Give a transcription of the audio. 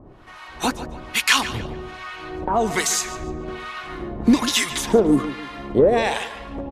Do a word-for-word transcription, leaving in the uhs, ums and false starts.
What? He come! Elvis! Not you too! Yeah!